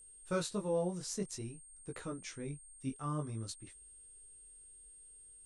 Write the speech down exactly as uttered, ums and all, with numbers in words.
First of all, the city, the country, the army must be